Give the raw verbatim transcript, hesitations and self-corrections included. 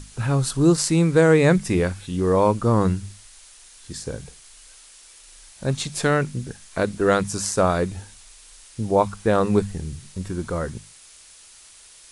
"The house will seem very empty after you are all gone," she said. And she turned at Durrance's side and walked down with him into the garden.